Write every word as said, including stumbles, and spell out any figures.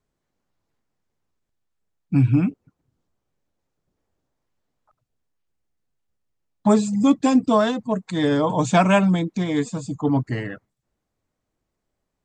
Ujú. Pues no tanto, ¿eh? Porque, o sea, realmente es así como que